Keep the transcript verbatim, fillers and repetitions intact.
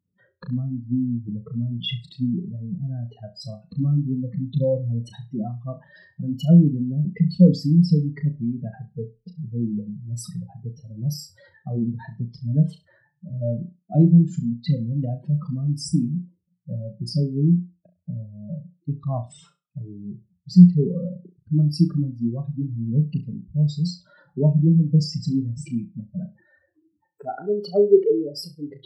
كوماند في ولا كوماند شيفت في، يعني أنا أتعب صراحة كوماند ولا كنترول، هذا تحدي آخر. أنا متعود إن كنترول سي يسوي كوبي إذا حددت يسوي يعني نسخ إذا حددت على نص أو إذا حددت ملف. آه أيضا في التيرمينال اللي عارفه كوماند سي آه بيسوي آه إيقاف أو بسيته آه كوماند سي كوماند زي، واحد منهم يوقف البروسيس وواحد منهم بس يسوي لها سليب مثلا. فأنا متعود إني أستخدم